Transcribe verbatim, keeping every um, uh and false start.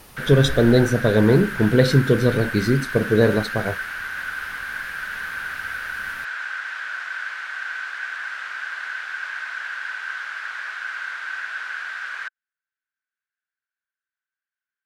Factures pendents de pagament compleixin tots els requisits per poder-les pagar.